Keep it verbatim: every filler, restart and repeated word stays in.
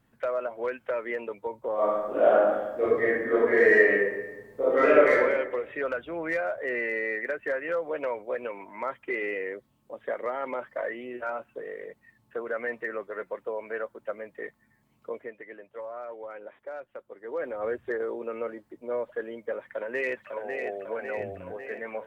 Estaba a las vueltas viendo un poco a la, lo que lo que los problemas que puede haber producido la lluvia. Eh, gracias a Dios, bueno, bueno, más que, o sea, ramas, caídas, eh, seguramente lo que reportó bomberos justamente con gente que le entró agua en las casas, porque bueno, a veces uno no, limpi- no se limpia las canaletas, canaletas o bueno, o tenemos